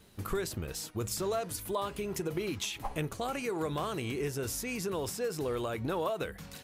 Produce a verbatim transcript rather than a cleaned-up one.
Christmas, with celebs flocking to the beach, and Claudia Romani is a seasonal sizzler like no other.